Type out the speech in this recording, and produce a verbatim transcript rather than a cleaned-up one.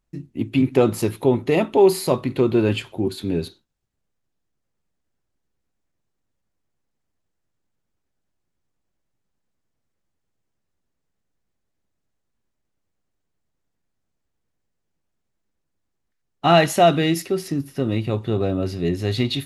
E pintando, você ficou um tempo ou você só pintou durante o curso mesmo? Ah, e sabe, é isso que eu sinto também que é o problema às vezes. A gente